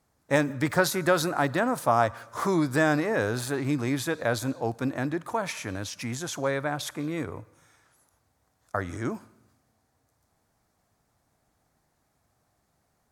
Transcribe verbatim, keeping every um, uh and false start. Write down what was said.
And because he doesn't identify who then is, he leaves it as an open-ended question. It's Jesus' way of asking you, are you?